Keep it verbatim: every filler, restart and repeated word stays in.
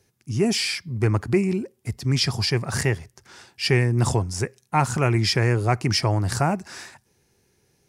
יש במקביל את מי שחושב אחרת, שנכון, זה אחלה להישאר רק עם שעון אחד,